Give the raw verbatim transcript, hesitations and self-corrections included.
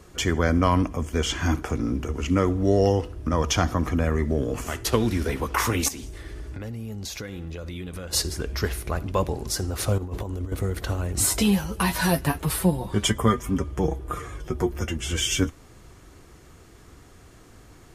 where none of this happened. There was no war, no attack on Canary Wharf. I told you they were crazy. Many and strange are the universes that drift like bubbles in the foam upon the river of time. Steele, I've heard that before. It's a quote from the book, the book that exists in